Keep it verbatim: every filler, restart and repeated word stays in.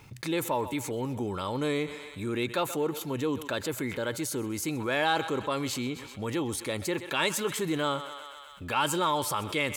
कितले फावटी phone घुंवडावनय eureka Forbes म्हज्या उदकाच्या फिल्टराची सर्विसिंग वेळार करपाविशीं म्हज्या हुस्क्यांचेर कांयच लक्ष दिना. गांजलां हांव सामकेंच.